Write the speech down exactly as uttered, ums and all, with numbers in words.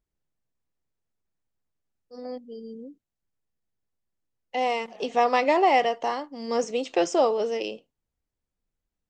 Uhum. É, e vai uma galera, tá? Umas vinte pessoas aí.